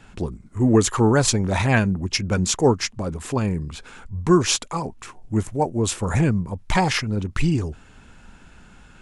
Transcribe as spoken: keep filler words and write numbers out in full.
who was caressing the hand which had been scorched by the flames, burst out with what was for him a passionate appeal.